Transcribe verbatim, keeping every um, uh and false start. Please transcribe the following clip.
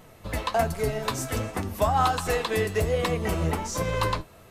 against false evidence.